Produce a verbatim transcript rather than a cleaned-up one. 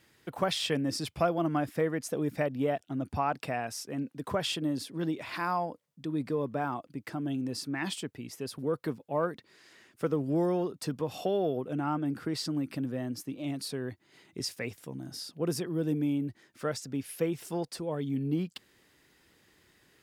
A question. This is probably one of my favorites that we've had yet on the podcast. And the question is really, how do we go about becoming this masterpiece, this work of art for the world to behold? And I'm increasingly convinced the answer is faithfulness. What does it really mean for us to be faithful to our unique